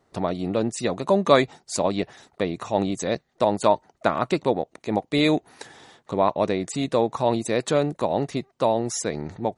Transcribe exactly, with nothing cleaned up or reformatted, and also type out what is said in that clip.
同埋言論自由嘅工具，所以被抗議者當作打擊嘅目標。佢話：我哋知道抗議者將港鐵當成目